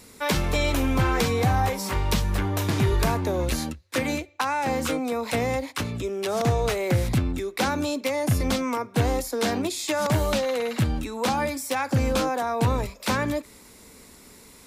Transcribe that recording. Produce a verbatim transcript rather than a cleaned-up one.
In my eyes, you got those pretty eyes in your head, you know it. You got me dancing in my bed, so let me show it. You are exactly what I want, kinda